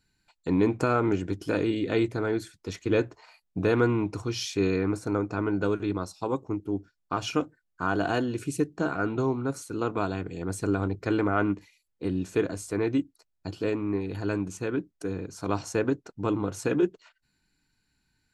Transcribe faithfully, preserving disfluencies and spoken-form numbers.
ان انت مش بتلاقي اي تميز في التشكيلات. دايما تخش مثلا لو انت عامل دوري مع اصحابك وانتوا عشرة، على الاقل في ستة عندهم نفس الاربع لعيبه. يعني مثلا لو هنتكلم عن الفرقه السنه دي، هتلاقي ان هالاند ثابت، آه، صلاح ثابت، بالمر ثابت،